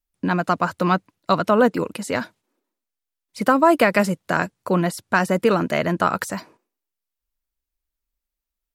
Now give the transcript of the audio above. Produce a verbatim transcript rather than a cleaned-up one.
nämä tapahtumat ovat olleet julkisia. Sitä on vaikea käsittää, kunnes pääsee tilanteiden taakse.